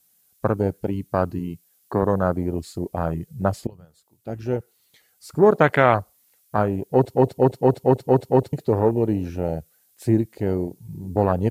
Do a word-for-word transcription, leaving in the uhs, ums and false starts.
prvé prípady koronavírusu aj na Slovensku. Takže skôr taká aj od, od, od, od, od, od, od, od, kto hovorí, že cirkev bola